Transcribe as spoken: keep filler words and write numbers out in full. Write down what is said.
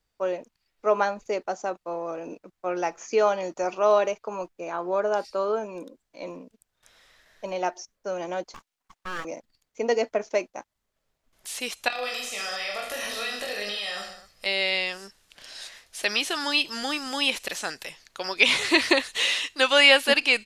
por el romance, pasa por, por la acción, el terror, es como que aborda todo en, en, en el lapso de una noche. Siento que es perfecta. Sí, está buenísima, y aparte es re entretenida. Eh, se me hizo muy, muy, muy estresante. Como que no podía ser que